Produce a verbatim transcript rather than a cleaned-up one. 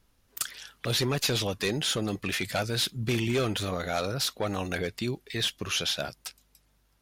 Les imatges latents són amplificades bilions de vegades quan el negatiu és processat.